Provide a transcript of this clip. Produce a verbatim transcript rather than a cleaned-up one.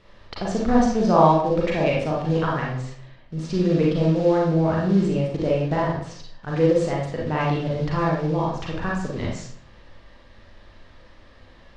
A suppressed resolve will betray itself in the eyes, and Stephen became more and more uneasy as the day advanced, under the sense that Maggie had entirely lost her passiveness.